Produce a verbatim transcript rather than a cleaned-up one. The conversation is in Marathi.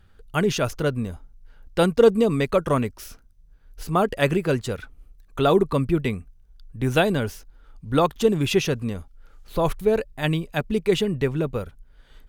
आणि शास्त्रज्ञ, तंत्रज्ञ mechatronics, smart agriculture, cloud computing, designers, blockchain विशेषज्ञ, सॉफ्टवेअर आणि ॲप्लिकेशन डेव्हलपर